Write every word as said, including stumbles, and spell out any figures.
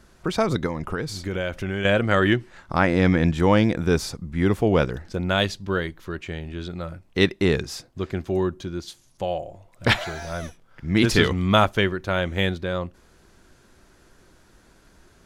Chris, how's it going, Chris? Good afternoon, Adam. How are you? I am enjoying this beautiful weather. It's a nice break for a change, is it not? It is. Looking forward to this fall, actually. I'm, Me this too. This is my favorite time, hands down.